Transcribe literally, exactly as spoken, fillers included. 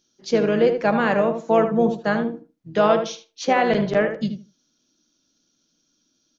Chevrolet Camaro, Ford Mustang, Dodge Challenger y